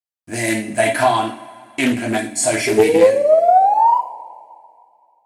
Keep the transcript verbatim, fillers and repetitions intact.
then they can't implement social media